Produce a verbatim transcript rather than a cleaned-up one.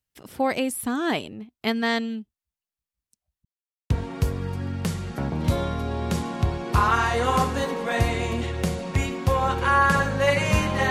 for a sign. And then I often pray before I lay down.